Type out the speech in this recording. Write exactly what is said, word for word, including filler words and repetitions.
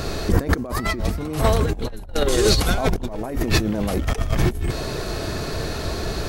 You think about some shit, you feel me? Oh, like, just all my life and shit, man, like,